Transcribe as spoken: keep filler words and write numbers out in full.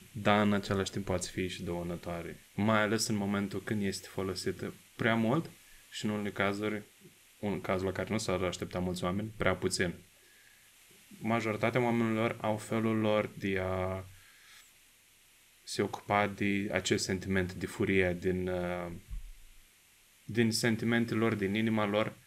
dar în același timp poate fi și dăunătoare. Mai ales în momentul când este folosită prea mult și în unele cazuri, un caz la care nu s-ar aștepta mulți oameni, prea puțin. Majoritatea oamenilor au felul lor de a se ocupa de acest sentiment de furie din, din sentimentele lor, din inima lor,